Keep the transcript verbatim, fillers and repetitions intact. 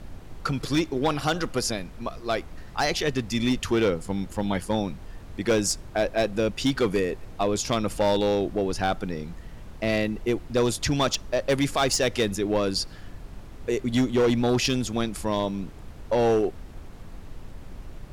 complete one hundred percent. Like, I actually had to delete Twitter from, from my phone because at, at the peak of it, I was trying to follow what was happening, and it there was too much. Every five seconds, it was it, you your emotions went from oh